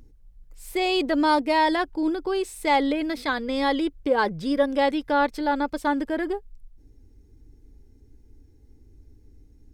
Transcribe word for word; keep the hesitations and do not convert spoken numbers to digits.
स्हेई दमागै आह्‌ला कु'न कोई सैल्ले नशानें आह्‌ली प्याजी रंगै दी कार चलाना पसंद करग?